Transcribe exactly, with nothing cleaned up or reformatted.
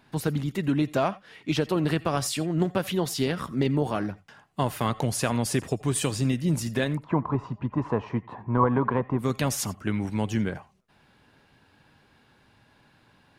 responsabilité de l'État et j'attends une réparation non pas financière mais morale. Enfin, concernant ses propos sur Zinedine Zidane qui ont précipité sa chute, Noël Le Graët évoque un simple mouvement d'humeur.